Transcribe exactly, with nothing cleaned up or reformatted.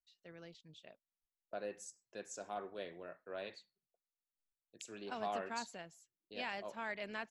the relationship. But it's, that's a hard way, right? It's really oh, hard. Oh, it's a process. Yeah, yeah it's oh. hard. And that's